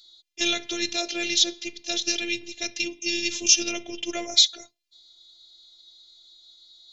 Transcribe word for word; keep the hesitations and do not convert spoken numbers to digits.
En l'actualitat realitza activitats de reivindicatiu i de difusió de la cultura basca.